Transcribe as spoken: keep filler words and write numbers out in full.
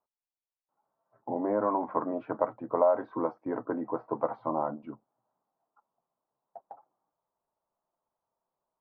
Omero non fornisce particolari sulla stirpe di questo personaggio.